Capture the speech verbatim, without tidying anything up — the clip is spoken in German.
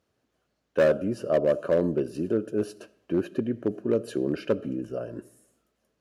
Da dies aber kaum besiedelt ist, dürfte die Population stabil sein.